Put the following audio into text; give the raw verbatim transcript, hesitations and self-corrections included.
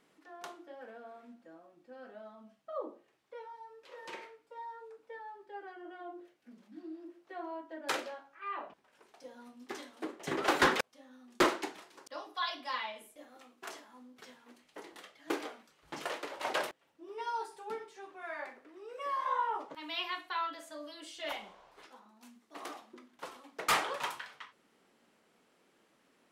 Dum da dum dum da dum. Oh, dum dum dum dum da da dum. Da da da da. Ow. Dum dum dum dum. Don't fight, guys. Dum dum dum dum. No, Stormtrooper. No. I may have found a solution.